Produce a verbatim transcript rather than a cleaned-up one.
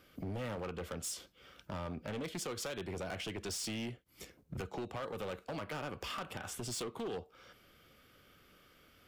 man, what a difference. Um, and it makes me so excited because I actually get to see the cool part where they're like, oh my God, I have a podcast. This is so cool.